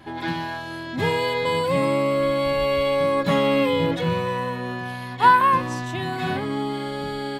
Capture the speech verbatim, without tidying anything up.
Believe me, dear, it's true.